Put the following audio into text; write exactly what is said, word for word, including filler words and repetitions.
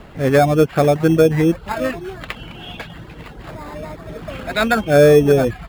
এই যে আমাদের সালাউদ্দিন ভাইয়ের হিট, এই যে